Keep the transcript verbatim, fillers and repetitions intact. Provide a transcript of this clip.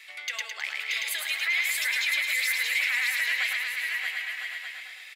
don't like. So if you kind of stretch it with your spoon, it has kind of like